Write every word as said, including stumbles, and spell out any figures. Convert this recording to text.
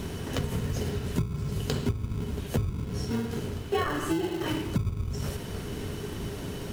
Yeah, see, I...